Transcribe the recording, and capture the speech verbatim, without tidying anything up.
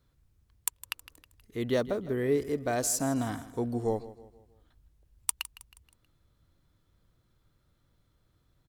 Eduaba bere ebaasa na ogu hɔ.